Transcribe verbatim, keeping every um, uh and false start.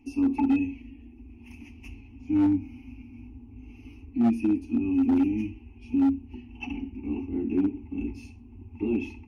So today, um, yes, it's um, so without further ado, let's flush.